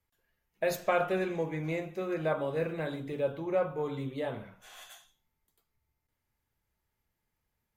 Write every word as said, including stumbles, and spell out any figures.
Es parte del movimiento de la moderna literatura boliviana.